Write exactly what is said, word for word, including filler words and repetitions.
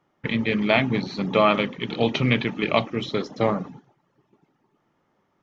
In Indian languages and dialect it alternatively occurs as "dharm".